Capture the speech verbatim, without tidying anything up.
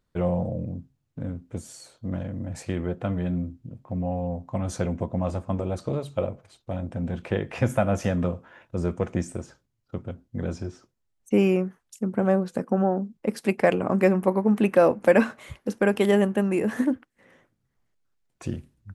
pero eh, pues me, me sirve también como conocer un poco más a fondo las cosas para, pues, para entender qué, qué están haciendo los deportistas. Súper, gracias. Sí, siempre me gusta como explicarlo, aunque es un poco complicado, pero espero que hayas entendido. Sí,